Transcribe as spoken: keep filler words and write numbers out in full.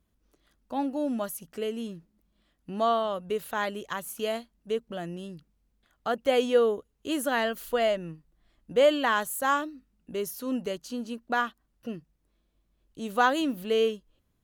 Kongu mosikleli mo befali asie beklani. Oteyo Israel fuem belasa besun de tchindikpa kun. Ivoiri vle